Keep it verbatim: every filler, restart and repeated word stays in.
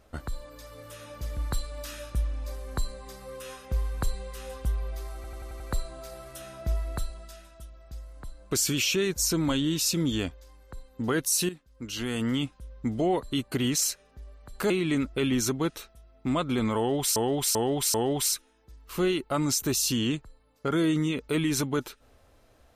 Посвящается моей семье: Бетси, Дженни, Бо и Крис, Кейлин Элизабет, Мадлен Роуз, Роуз, Роуз, Роуз, Фэй Анастасии, Рейни Элизабет,